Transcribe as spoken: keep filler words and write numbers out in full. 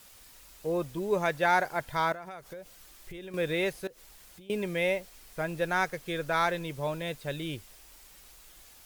ओ दू हजार अठारह'क film race तीनमे संजनाक किरदार निभओने छलीह।